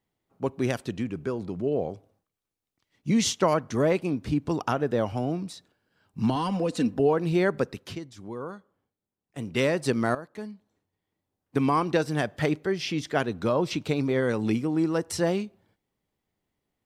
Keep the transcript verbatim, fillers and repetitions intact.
what we have to do to build the wall. You start dragging people out of their homes. Mom wasn't born here, but the kids were, and Dad's American. The mom doesn't have papers. She's got to go. She came here illegally, let's say.